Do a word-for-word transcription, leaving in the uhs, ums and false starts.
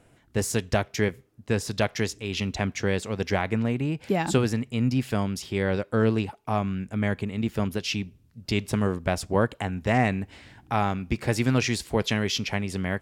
the seductive, the seductress Asian temptress or the dragon lady. Yeah. So it was in indie films here, the early um, American indie films that she did some of her best work. And then um, because even though she was fourth generation Chinese American,